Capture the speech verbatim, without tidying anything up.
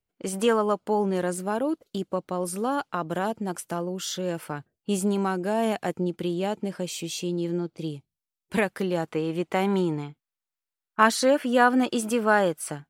Сделала полный разворот и поползла обратно к столу шефа, изнемогая от неприятных ощущений внутри. Проклятые витамины! А шеф явно издевается.